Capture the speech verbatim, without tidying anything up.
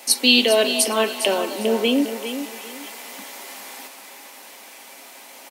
speed or it's not uh, moving.